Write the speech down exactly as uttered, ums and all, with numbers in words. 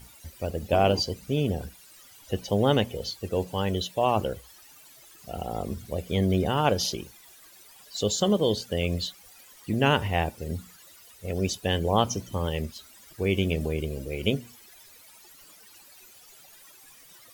by the goddess Athena to Telemachus to go find his father, um, like in the Odyssey. So some of those things do not happen, and we spend lots of time waiting and waiting and waiting.